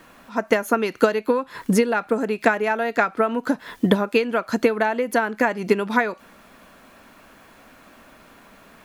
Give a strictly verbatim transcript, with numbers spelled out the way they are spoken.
हत्या समेत गरेको जिल्ला प्रहरी कार्यालयका प्रमुख ढकेन्द्र खतेवडाले जानकारी दिनुभयो।